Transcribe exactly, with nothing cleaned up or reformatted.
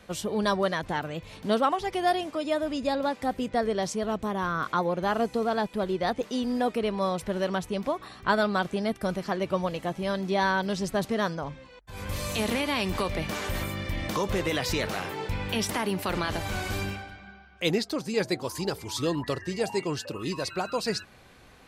Una buena tarde. Nos vamos a quedar en Collado Villalba, capital de la Sierra, para abordar toda la actualidad y no queremos perder más tiempo. Adam Martínez, concejal de Comunicación, ya nos está esperando. Herrera en COPE. COPE de la Sierra. Estar informado. En estos días de cocina fusión, tortillas deconstruidas, platos est-